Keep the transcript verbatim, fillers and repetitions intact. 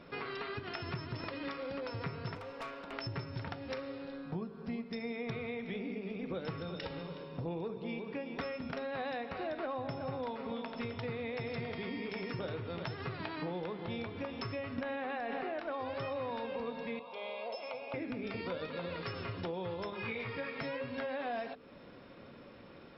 बुद्धिदेवी वदं भोगी कंगणकरो बुद्धिदेवी वदं भोगी कंगणकरो बुद्धिदेवी वदं भोगी कंगण